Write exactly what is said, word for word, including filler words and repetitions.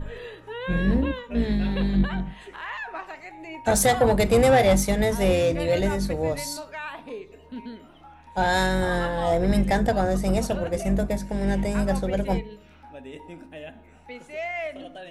Mm, mm. O sea, como que tiene variaciones de niveles de su voz. Ah, a mí me encanta cuando hacen eso porque siento que es como una técnica súper compleja.